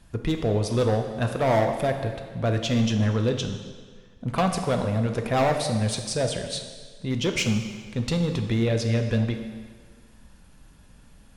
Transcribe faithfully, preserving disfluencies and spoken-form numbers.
The people was little, if at all, affected by the change in their religion, and consequently under the caliphs and their successors, the Egyptian continued to be as he had been before.